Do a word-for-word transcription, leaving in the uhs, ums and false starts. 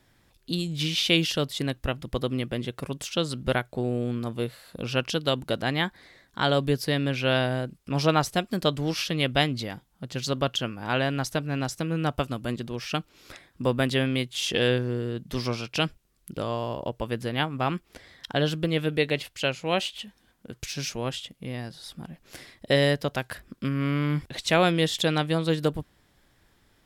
I dzisiejszy odcinek prawdopodobnie będzie krótszy z braku nowych rzeczy do obgadania, ale obiecujemy, że może następny to dłuższy nie będzie, chociaż zobaczymy, ale następny, następny na pewno będzie dłuższy, bo będziemy mieć yy, dużo rzeczy do opowiedzenia wam, ale żeby nie wybiegać w przeszłość, w przyszłość, Jezus Maria, yy, to tak, yy, chciałem jeszcze nawiązać do